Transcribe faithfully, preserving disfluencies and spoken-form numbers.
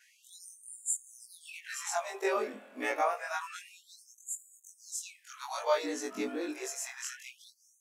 Precisamente hoy me acaban de dar una noticia, porque vuelvo a ir en septiembre, el dieciséis de septiembre.